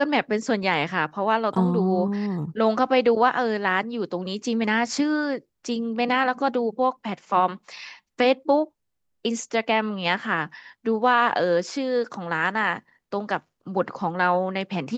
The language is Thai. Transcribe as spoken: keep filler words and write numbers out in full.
Map เป็นส่วนใหญ่ค่ะเพราะว่าเราอ๋อต้องดูลงเข้าไปดูว่าเออร้านอยู่ตรงนี้จริงไหมนะชื่อจริงไหมนะแล้วก็ดูพวกแพลตฟอร์ม Facebook Instagram อย่างเงี้ยค่ะดูว่าเออชื่อของร้านอ่ะตรงกับหมุดของเราในแผนที่